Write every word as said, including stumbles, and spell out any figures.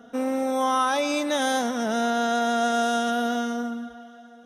عينا